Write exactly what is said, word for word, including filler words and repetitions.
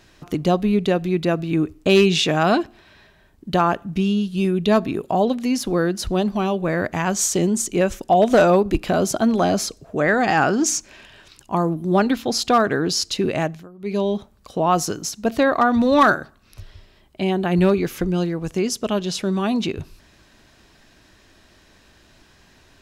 the w w w dot asia dot b u w. All of these words, when, while, where, as, since, if, although, because, unless, whereas, are wonderful starters to adverbial clauses. But there are more. And I know you're familiar with these, but I'll just remind you.